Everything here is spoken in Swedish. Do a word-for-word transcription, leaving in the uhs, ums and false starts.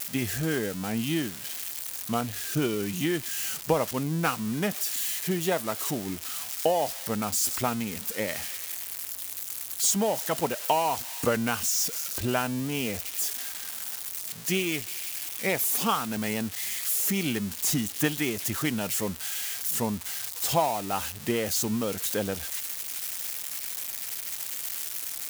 det hör man ju. Man hör ju bara på namnet hur jävla cool apornas planet är. Smaka på det, apornas planet. Det är fan med en filmtitel det, till skillnad från, från Tala, det är så mörkt, eller